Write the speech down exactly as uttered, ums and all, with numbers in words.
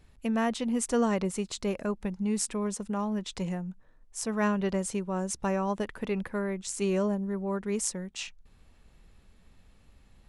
Imagine his delight as each day opened new stores of knowledge to him, surrounded as he was by all that could encourage zeal and reward research.